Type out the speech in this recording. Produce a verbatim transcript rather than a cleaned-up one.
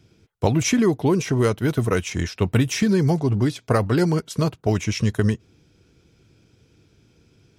Получили уклончивые ответы врачей, что причиной могут быть проблемы с надпочечниками